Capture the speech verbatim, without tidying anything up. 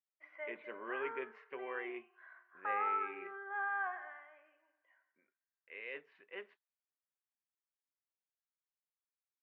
It's a really good story. They, it's it's